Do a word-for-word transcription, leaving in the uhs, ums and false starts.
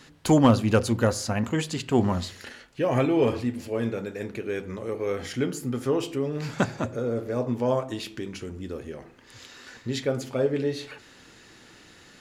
Thomas wieder zu Gast sein. Grüß dich, Thomas. Ja, hallo, liebe Freunde an den Endgeräten. Eure schlimmsten Befürchtungen äh, werden wahr. Ich bin schon wieder hier. Nicht ganz freiwillig.